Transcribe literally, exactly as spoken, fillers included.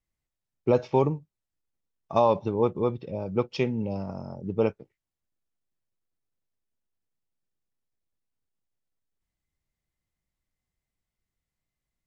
بلاتفورم. اه بتبقى ويب ويب بلوك تشين ديفلوبر.